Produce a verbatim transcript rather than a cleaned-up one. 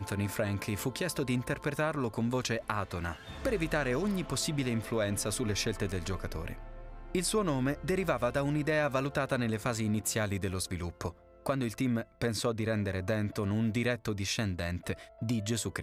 Anthony Frankie fu chiesto di interpretarlo con voce atona per evitare ogni possibile influenza sulle scelte del giocatore. Il suo nome derivava da un'idea valutata nelle fasi iniziali dello sviluppo, quando il team pensò di rendere Denton un diretto discendente di Gesù Cristo.